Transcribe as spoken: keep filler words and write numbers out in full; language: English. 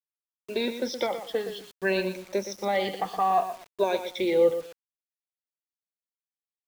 Luther's doctor's ring displayed a heart-like shield.